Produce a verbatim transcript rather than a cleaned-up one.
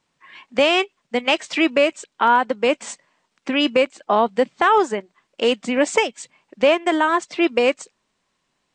Then the next three bits are the bits, three bits of the thousand, eight zero six. Then the last three bits